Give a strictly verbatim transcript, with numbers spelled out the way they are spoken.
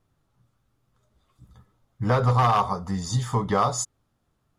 L'Adrar des Ifoghas